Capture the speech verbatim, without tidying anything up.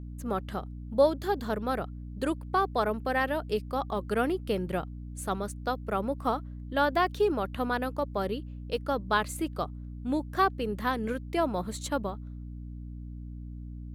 ମଠ ବୌଦ୍ଧ ଧର୍ମର ଦ୍ରୁକ୍‌ପା ପରମ୍ପରାର ଏକ ଅଗ୍ରଣୀ କେନ୍ଦ୍ର, ସମସ୍ତ ପ୍ରମୁଖ ଲଦାଖୀ ମଠମାନଙ୍କ ପରି ଏକ ବାର୍ଷିକ ମୁଖା ପିନ୍ଧା ନୃତ୍ୟ ମହୋତ୍ସବ ।